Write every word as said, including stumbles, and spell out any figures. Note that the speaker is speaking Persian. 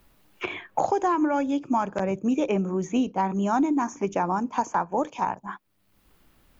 خودم را یک مارگارت مید امروزی در میان نسل جوان تصور کردم.